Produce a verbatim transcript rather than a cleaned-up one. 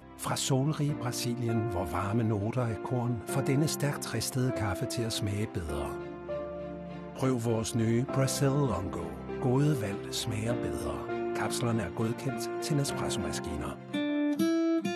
Fra solrige Brasilien, hvor varme noter af korn får denne stærkt ristede kaffe til at smage bedre. Prøv vores nye Brazil Longo. Gode valg smager bedre. Kapslerne er godkendt til Nespresso-maskiner.